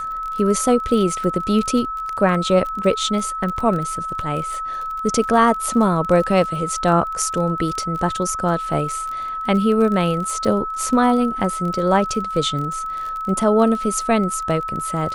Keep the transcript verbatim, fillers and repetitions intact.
He was so pleased with the beauty, grandeur, richness, and promise of the place that a glad smile broke over his dark, storm-beaten, battle-scarred face, and he remained still smiling as in delighted visions, until one of his friends spoke and said,